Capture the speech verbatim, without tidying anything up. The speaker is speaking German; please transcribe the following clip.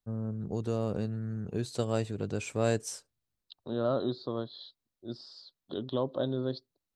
Ähm, oder in Österreich oder der Schweiz. Ja, Österreich ist, glaub, eine recht